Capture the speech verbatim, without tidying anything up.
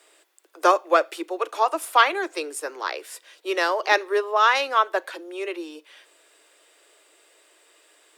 the what people would call the finer things in life, you know, and relying on the community